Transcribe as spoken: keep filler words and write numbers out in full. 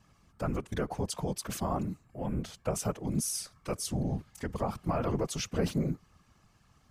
Dann wird wieder kurz, kurz gefahren. Und das hat uns dazu gebracht, mal darüber zu sprechen,